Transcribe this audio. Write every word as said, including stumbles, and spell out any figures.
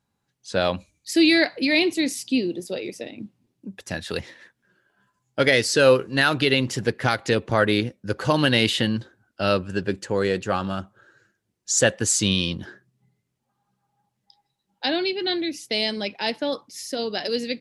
So. So your your answer is skewed, is what you're saying. Potentially. Okay, so now getting to the cocktail party, the culmination of the Victoria drama. Set the scene. I don't even understand. Like, I felt so bad. It was